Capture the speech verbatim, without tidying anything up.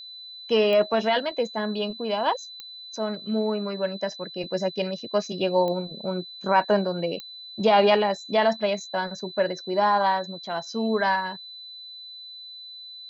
que pues realmente están bien cuidadas, son muy, muy bonitas porque pues aquí en México sí llegó un, un rato en donde ya había las, ya las playas estaban súper descuidadas, mucha basura.